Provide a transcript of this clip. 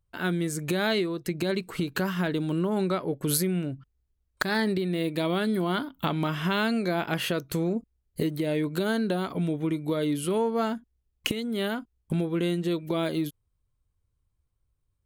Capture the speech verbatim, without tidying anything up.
amaizi gaayo tigarikuhika hare munonga okuzimu kandi negabanywa amahanga ashatu erya Uganda omu buri gwa izooba, Kenya omu burengye bwa izooba